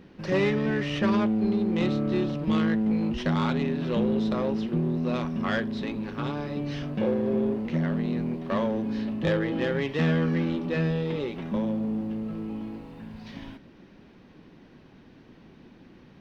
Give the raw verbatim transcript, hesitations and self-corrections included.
Taylor shot and he missed his mark and shot his old soul through the heart. Sing high, oh, carrion crow, derry, derry, derry, day, co.